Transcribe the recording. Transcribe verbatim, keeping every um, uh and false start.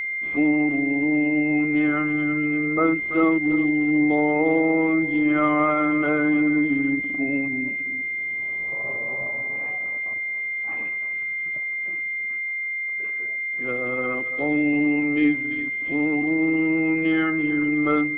اذكروا نعمة الله عليكم يا قوم اذكروا